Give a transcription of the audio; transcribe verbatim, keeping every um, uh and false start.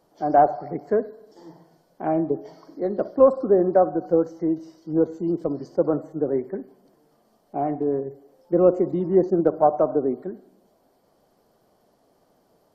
and as predicted. And end up close to the end of the third stage, we are seeing some disturbance in the vehicle, and uh, there was a deviation in the path of the vehicle.